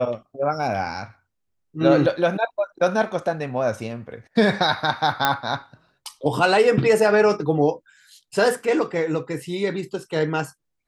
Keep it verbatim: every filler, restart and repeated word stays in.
No, le van a dar. Lo- Mm, lo- los narcos, los narcos están de moda siempre. ojalá y empiece a ver ot- como, ¿sabes qué? Lo que, lo que sí he visto es que hay más.